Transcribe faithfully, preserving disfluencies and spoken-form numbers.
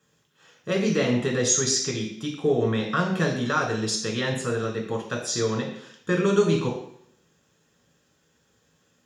È evidente dai suoi scritti come, anche al di là dell'esperienza della deportazione, per Lodovico